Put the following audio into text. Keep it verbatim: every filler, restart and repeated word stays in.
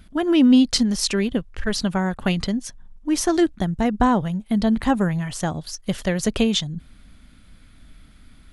When we meet in the street a person of our acquaintance, we salute them by bowing and uncovering ourselves, if there is occasion.